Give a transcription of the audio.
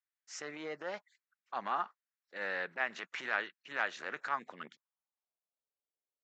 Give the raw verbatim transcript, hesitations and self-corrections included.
seviyede ama e, bence plaj, plajları Cancun'un